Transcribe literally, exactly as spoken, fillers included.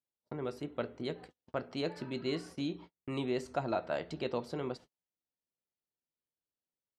Option number C प्रत्यक्ष प्रत्यक्ष विदेशी निवेश कहलाता है। ठीक है, तो ऑप्शन नंबर